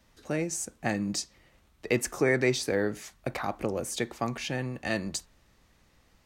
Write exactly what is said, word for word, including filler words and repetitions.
place. And it's clear they serve a capitalistic function, and